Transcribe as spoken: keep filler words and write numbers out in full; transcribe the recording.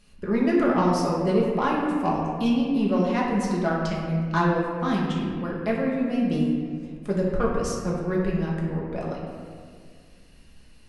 But remember also that if by your fault any evil happens to D'Artagnan, I will find you wherever you may be, for the purpose of ripping up your belly.